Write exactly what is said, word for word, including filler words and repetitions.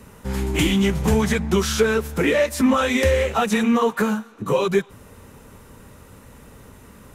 И не будет душе впредь моей одиноко годы.